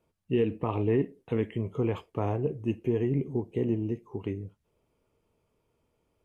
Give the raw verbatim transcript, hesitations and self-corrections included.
Et elle parlait, avec une colère pâle, des périls auxquels ils les courirent.